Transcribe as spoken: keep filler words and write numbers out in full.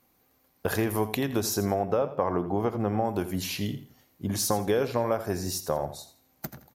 Révoqué de ses mandats par le gouvernement de Vichy, il s'engage dans la Résistance.